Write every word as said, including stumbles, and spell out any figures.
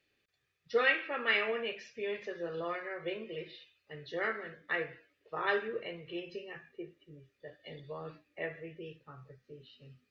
Drawing from my own experience as a learner of English and German, I value engaging activities that involve everyday conversation.